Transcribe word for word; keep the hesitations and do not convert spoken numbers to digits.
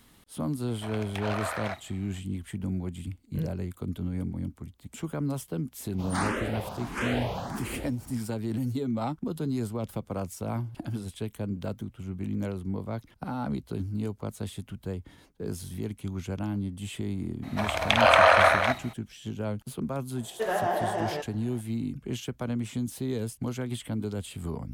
Sądzę, że, że wystarczy już i niech przyjdą młodzi i dalej kontynuują moją politykę. Szukam następcy, no w tej chwili tych chętnych za wiele nie ma, bo to nie jest łatwa praca. Miałem ze trzech kandydatów, którzy byli na rozmowach, a mi to nie opłaca się tutaj. To jest wielkie użeranie. Dzisiaj mieszkańcy Krasowiczu, którzy przyjeżdżają, są bardzo zdroszczeniowi. Jeszcze parę miesięcy jest. Może jakiś kandydat się wyłoni.